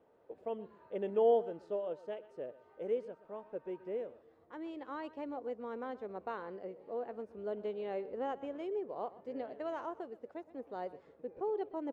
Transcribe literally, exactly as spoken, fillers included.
But from in a northern sort of sector, it is a proper big deal. I mean, I came up with my manager and my band, everyone's from London, you know, they're like, the Illumi what? Didn't know. They were like, I thought it was the Christmas lights. We pulled up on the